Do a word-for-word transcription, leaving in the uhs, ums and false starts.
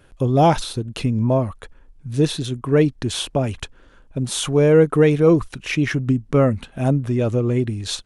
Alas, said King Mark, this is a great despite, and swear a great oath that she should be burnt, and the other ladies.